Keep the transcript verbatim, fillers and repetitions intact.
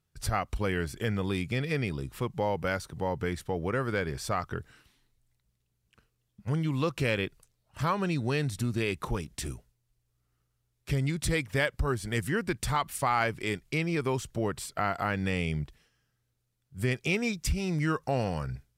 top players in the league, in any league, football, basketball, baseball, whatever that is, soccer. When you look at it, how many wins do they equate to? Can you take that person? If you're the top five in any of those sports I, I named, then any team you're on